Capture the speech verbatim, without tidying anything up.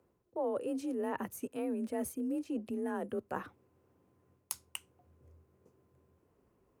pọ̀ èjìlá àti ẹ̀rin já sí méjìdínláàádọ́ta.